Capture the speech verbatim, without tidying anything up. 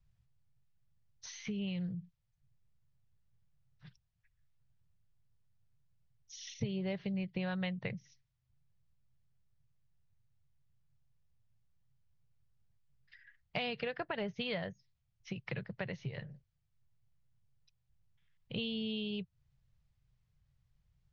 Sí, sí, definitivamente. Eh, creo que parecidas. Sí, creo que parecidas. Y